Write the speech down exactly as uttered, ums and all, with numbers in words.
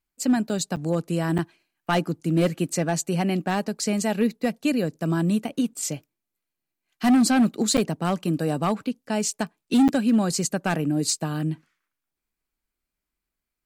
seitsemäntoistavuotiaana vaikutti merkitsevästi hänen päätökseensä ryhtyä kirjoittamaan niitä itse. Hän on saanut useita palkintoja vauhdikkaista, intohimoisista tarinoistaan.